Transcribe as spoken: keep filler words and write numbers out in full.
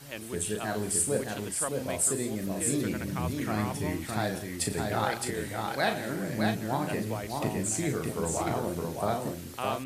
And which, is that Natalie slipped, Natalie slipped while sitting in the limousine trying to tie to, to the yacht, to the yacht. Wagner and Wagner didn't see her for a while, for a while. And, um,